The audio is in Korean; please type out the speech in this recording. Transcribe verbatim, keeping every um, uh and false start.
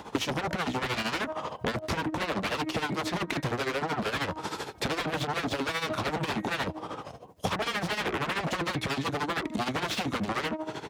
보시 홈페이지 중에 오픈과 마이케이가 새롭게 등장을 했는데요. 제가 보시면 제가 가운데 있고 화면에서 오른쪽에 게시되고 이것이 있거든요.